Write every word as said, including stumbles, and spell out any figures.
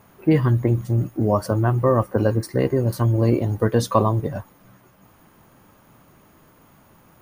P. Huntington was a member of the Legislative Assembly in British Columbia.